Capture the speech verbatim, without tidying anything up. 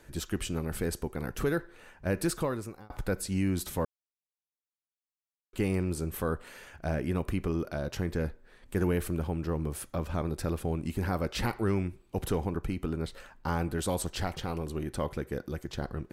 description on our Facebook and our Twitter. Uh, Discord is an app that's used for games and for uh, you know people uh, trying to get away from the humdrum of, of having a telephone. You can have a chat room up to one hundred people in it, and there's also chat channels where you talk like a like a chat room.